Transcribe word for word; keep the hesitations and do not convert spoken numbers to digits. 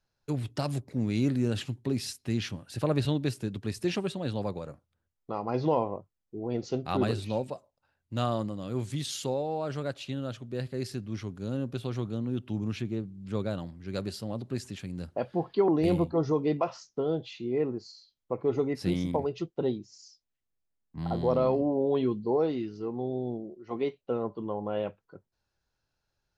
Eu tava com ele, acho que no PlayStation. Você fala a versão do P C do PlayStation ou a versão mais nova agora? Não, mais nova. O Ancient A mais Trilogy. nova. Não, não, não. Eu vi só a jogatina, acho que o B R K S Edu jogando e o pessoal jogando no YouTube. Não cheguei a jogar, não. Joguei a versão lá do PlayStation ainda. É porque eu lembro que Bem, eu joguei bastante eles, só que eu joguei sim. principalmente o três. Agora Hum. o um e o dois eu não joguei tanto não na época.